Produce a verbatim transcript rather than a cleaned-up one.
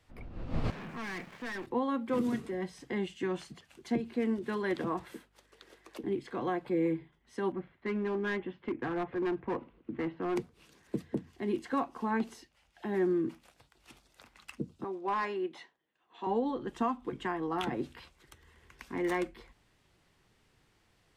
Alright, so all I've done with this is just taken the lid off, and it's got like a silver thing on there. Just took that off and then put this on, and it's got quite um, a wide hole at the top, which I like. I like